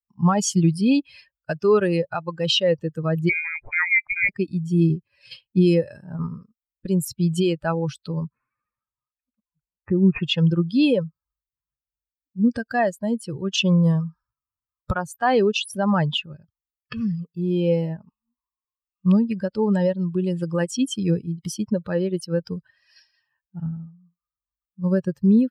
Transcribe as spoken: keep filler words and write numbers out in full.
массе людей, которые обогащают этого отдела идеи. И, в принципе, идея того, что ты лучше, чем другие, ну, такая, знаете, очень простая и очень заманчивая. И многие готовы, наверное, были заглотить ее и действительно поверить в эту, ну, в этот миф,